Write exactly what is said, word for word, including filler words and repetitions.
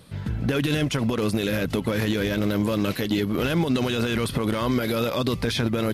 De ugye nem csak borozni lehet Tokaj-hegy alján, hanem vannak egyéb. Nem mondom, hogy az egy rossz program, meg adott esetben, hogy